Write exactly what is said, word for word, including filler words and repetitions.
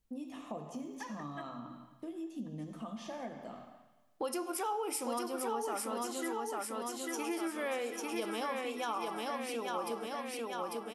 你好坚强啊，就是你挺能扛事儿的。我就不知道为什么，就是我小时候，就是我小时候，其实就是其实也没有必要，也没有必要，我就没有必要，我就没。